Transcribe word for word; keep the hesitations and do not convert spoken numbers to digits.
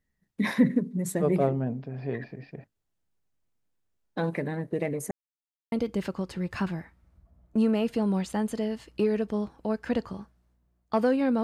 de salir, Totalmente, sí, sí, sí. aunque la naturaleza. Find it difficult to recover. You may feel more sensitive, irritable, or critical. Although your emotions